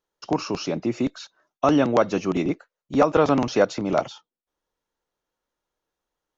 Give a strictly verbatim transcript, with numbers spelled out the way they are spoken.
discursos científics, el llenguatge jurídic i altres enunciats similars.